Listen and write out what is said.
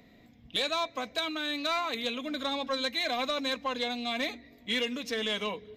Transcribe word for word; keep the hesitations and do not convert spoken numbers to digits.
లేదా ప్రత్యామ్నాయంగా ఈ ఎల్లుగుంట గ్రామ ప్రజలకి రహదారిని ఏర్పాటు చేయడం కానీ ఈ రెండు చేయలేదు.